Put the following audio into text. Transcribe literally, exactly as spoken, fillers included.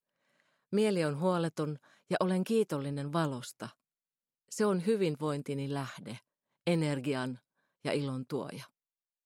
Mieli on huoleton ja olen kiitollinen valosta. Se on hyvinvointini lähde, energian ja ilon tuoja.